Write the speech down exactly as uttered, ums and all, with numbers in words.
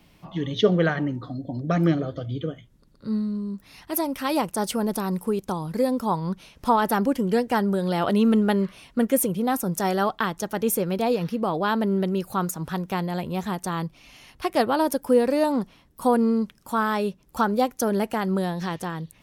อยู่ในช่วงเวลาหนึ่งของของบ้านเมืองเราตอนนี้ด้วยอืมอาจารย์คะอยากจะชวนอาจารย์คุยต่อเรื่องของพออาจารย์พูดถึงเรื่องการเมืองแล้วอันนี้มันมันมันคือสิ่งที่น่าสนใจแล้วอาจจะปฏิเสธไม่ได้อย่างที่บอกว่ามันมันมีความสัมพันธ์กันอะไรอย่างเงี้ยค่ะอาจารย์ถ้าเกิดว่าเราจะคุยเรื่องคนควายความยากจนและการเมืองค่ะอาจารย์